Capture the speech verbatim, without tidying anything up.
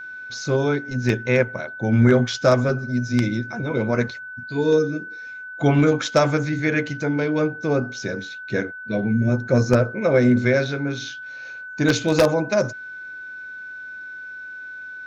pessoa e dizer, epá, como eu gostava de... E dizia, ah não, eu moro aqui o ano todo, como eu gostava de viver aqui também o ano todo, percebes? Quero, de algum modo, causar, não é inveja, mas ter as pessoas à vontade.